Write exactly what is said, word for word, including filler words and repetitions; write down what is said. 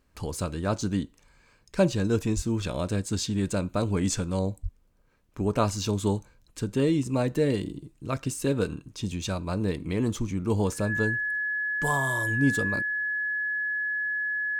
透萨的压制力，看起来乐天似乎想要在这系列战扳回一城哦。不过大师兄说 Today is my day, lucky seven， 七局下满垒没人出局，落后三分，棒逆转满。